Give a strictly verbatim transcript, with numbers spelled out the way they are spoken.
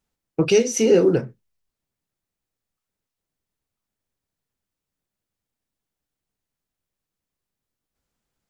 Ok, sí, de una.